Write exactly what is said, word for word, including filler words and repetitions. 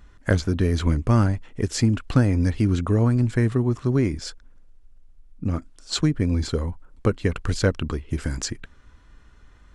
As the days went by, it seemed plain that he was growing in favor with Louise. Not sweepingly so, but yet perceptibly, he fancied.